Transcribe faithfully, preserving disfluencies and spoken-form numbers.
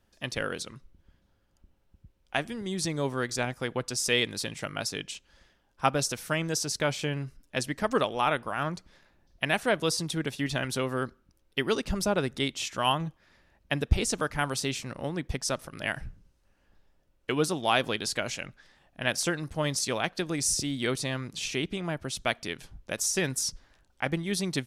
and terrorism. I've been musing over exactly what to say in this intro message, how best to frame this discussion, as we covered a lot of ground, and after I've listened to it a few times over, it really comes out of the gate strong, and the pace of our conversation only picks up from there. It was a lively discussion, and at certain points you'll actively see Yotam shaping my perspective that since I've been using to